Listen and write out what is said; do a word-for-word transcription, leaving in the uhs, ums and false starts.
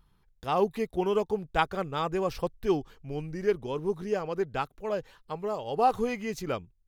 কাউকে কোনওরকম টাকা না দেওয়া সত্ত্বেও মন্দিরের গর্ভগৃহে আমাদের ডাক পড়ায় আমরা অবাক হয়ে গিয়েছিলাম!